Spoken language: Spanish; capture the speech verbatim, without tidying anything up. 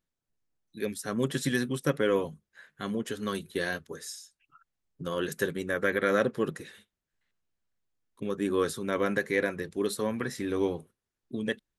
Digamos, a muchos sí les gusta, pero a muchos no, y ya pues no les termina de agradar porque, como digo, es una banda que eran de puros hombres y luego una